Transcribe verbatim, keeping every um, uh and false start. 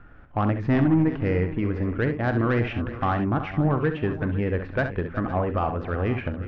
On examining the cave, he was in great admiration to find much more riches than he had expected from Ali Baba's relations.